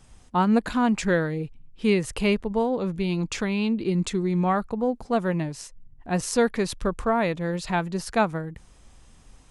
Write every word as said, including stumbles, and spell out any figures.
On the contrary, he is capable of being trained into remarkable cleverness, as circus proprietors have discovered.